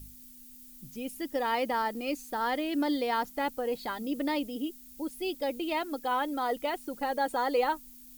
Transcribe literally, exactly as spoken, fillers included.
जिस कराएदार ने सारे म्हल्ले आस्तै परेशानी बनाई दी ही, उस्सी कड्ढियै मकान मालकै सुखै दा साह् लेआ।